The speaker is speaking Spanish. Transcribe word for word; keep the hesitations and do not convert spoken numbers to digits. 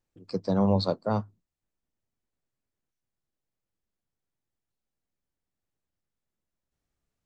que tenemos acá.